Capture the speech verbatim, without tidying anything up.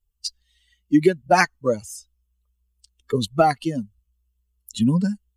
You get back breath. It goes back in. Do you know that?